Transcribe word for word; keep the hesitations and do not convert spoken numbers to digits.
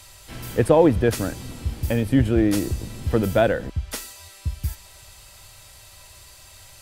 It's always different, and it's usually for the better.